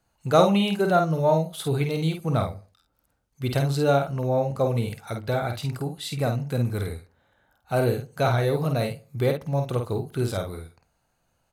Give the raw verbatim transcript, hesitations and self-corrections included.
गावनि गोदान न'आव सौहैनायनि उनाव, बिथांजोआ न'आव गावनि आगदा आथिंखौ सिगां दोनगोरो आरो गाहायाव होनाय वेद मन्त्रखौ रोजाबो।